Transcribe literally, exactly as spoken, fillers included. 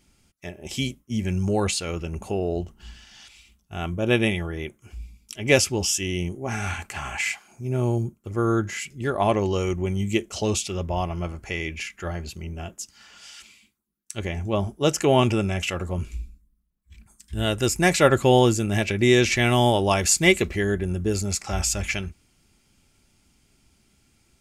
and heat even more so than cold. Um, but at any rate, I guess we'll see. Wow, gosh, you know, The Verge, your auto load when you get close to the bottom of a page drives me nuts. Okay, well, let's go on to the next article. Uh, this next article is in the Hatch Ideas channel. A live snake appeared in the business class section.